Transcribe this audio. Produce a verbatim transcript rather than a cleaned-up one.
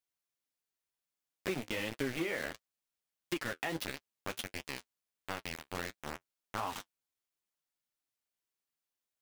Been getting through here. Secret entrance. What should we do? Nothing to worry about. Oh.